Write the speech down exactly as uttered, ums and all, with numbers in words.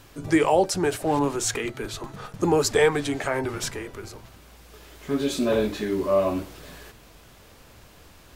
The ultimate form of escapism, the most damaging kind of escapism. Transition that into um,